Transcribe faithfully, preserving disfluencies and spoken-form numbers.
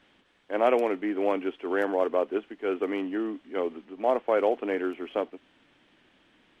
And I don't want to be the one just to ramrod about this because, I mean, you you know, the, the modified alternators are something